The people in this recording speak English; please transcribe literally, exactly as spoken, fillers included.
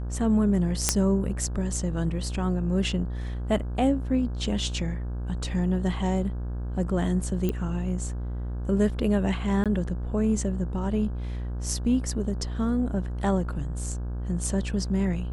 Some women are so expressive under strong emotion that every gesture, a turn of the head, a glance of the eyes, the lifting of a hand or the poise of the body, speaks with a tongue of eloquence, and such was Mary.